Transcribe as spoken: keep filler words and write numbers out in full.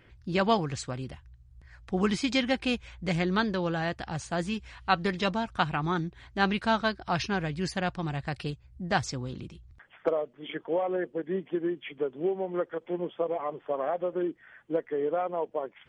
یوه ولسوالي ده. په ولسی جرګه کې د هلمند ولایت اساسي عبدالجبار قهرمان د امریکا غږ آشنا رادیو سره په مرکه کې داسې ویلي دي. ستراتیژیک والی په دې کې دی چې د دوه مملکتونو سره هم سرحد دی، لکه ایران او پاکستان